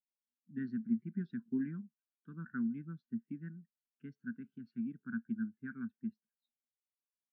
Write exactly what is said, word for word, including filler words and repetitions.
Desde principios de julio, todos reunidos deciden qué estrategia seguir para financiar las fiestas.